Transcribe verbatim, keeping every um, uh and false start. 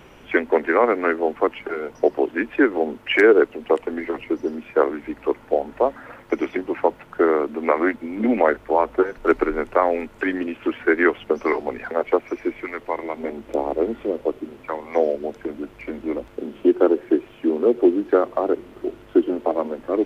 Și în continuare noi vom face opoziție, vom cere prin toate mijloacele demisia lui Victor Ponta, pentru simplu fapt că dumnealui nu mai poate reprezenta un prim-ministru serios pentru România. În această sesiune parlamentară nu se mai poate iniția o nouă moțiune de cenzură. În fiecare sesiune, opoziția are o sesiune parlamentară,